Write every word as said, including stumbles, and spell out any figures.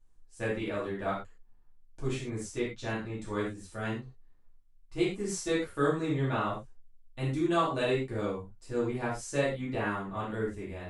said the elder duck, pushing the stick gently toward his friend. "Take this stick firmly in your mouth, and do not let it go till we have set you down on earth again."